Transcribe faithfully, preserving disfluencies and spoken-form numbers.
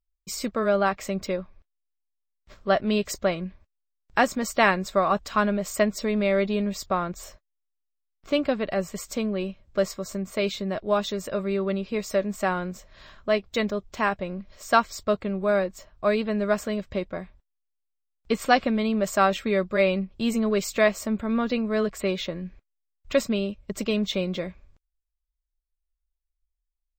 super relaxing too. Let me explain. A S M A stands for Autonomous Sensory Meridian Response. Think of it as this tingly, blissful sensation that washes over you when you hear certain sounds, like gentle tapping, soft-spoken words, or even the rustling of paper. It's like a mini massage for your brain, easing away stress and promoting relaxation. Trust me, it's a game changer.